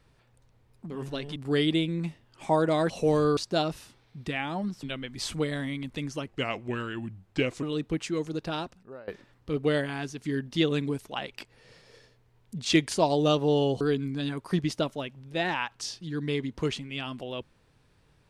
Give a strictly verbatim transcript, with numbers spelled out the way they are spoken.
mm-hmm. like rating hard R horror stuff down, you know, maybe swearing and things like that, where it would definitely put you over the top. Right. But whereas if you're dealing with like Jigsaw level and, you know, creepy stuff like that, you're maybe pushing the envelope.